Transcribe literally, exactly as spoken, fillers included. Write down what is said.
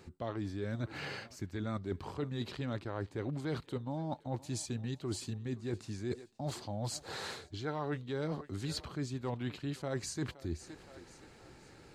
parisienne. C'était l'un des premiers crimes à caractère ouvertement antisémite aussi médiatisé en France. Gérard Unger, vice-président du C R I F, a accepté.